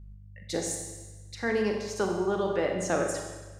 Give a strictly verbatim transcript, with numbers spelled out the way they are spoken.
just turning it just a little bit, and so it's